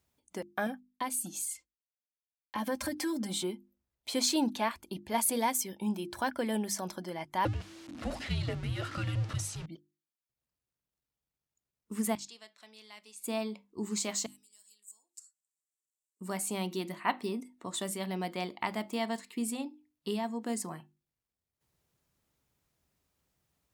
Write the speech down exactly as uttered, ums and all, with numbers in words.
de un à six. À votre tour de jeu, piochez une carte et placez-la sur une des trois colonnes au centre de la table pour créer la meilleure colonne possible. Vous achetez votre premier lave-vaisselle ou vous cherchez à améliorer le vôtre? Voici un guide rapide pour choisir le modèle adapté à votre cuisine et à vos besoins.